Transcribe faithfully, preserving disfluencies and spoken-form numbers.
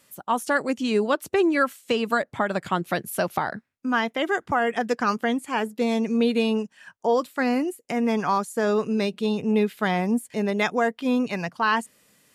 I'll start with you. What's been your favorite part of the conference so far? My favorite part of the conference has been meeting old friends and then also making new friends in the networking, in the class.